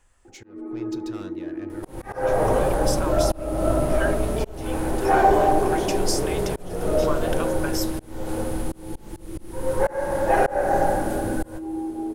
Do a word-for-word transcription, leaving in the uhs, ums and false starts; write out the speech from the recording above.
Of Queen Titania and her riders are speaking very contained timeline creatures native to the planet of Bespin.